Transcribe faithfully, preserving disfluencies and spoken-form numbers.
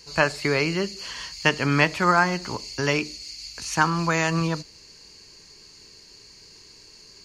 persuaded that a meteorite lay somewhere near